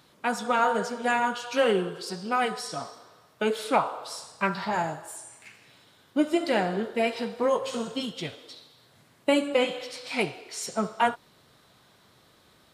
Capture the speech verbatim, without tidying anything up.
as well as large droves of livestock, both flocks and herds. With the dough they had brought from Egypt, they baked cakes of